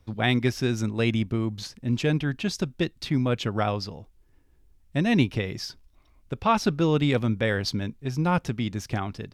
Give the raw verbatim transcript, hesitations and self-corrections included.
wanguses and lady boobs engender just a bit too much arousal. In any case, the possibility of embarrassment is not to be discounted.